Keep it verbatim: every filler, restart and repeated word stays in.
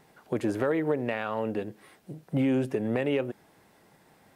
which is very renowned and used in many of the